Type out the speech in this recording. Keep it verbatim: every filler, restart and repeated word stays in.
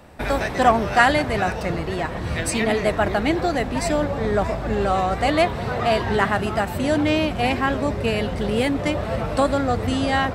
troncales de la hostelería. Sin el departamento de pisos, los, los hoteles, eh, las habitaciones es algo que el cliente todos los días